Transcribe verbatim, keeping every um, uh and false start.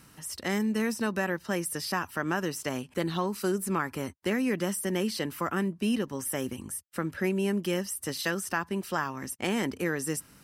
And there's no better place to shop for Mother's Day than Whole Foods Market. They're your destination for unbeatable savings, from premium gifts to show-stopping flowers and irresistible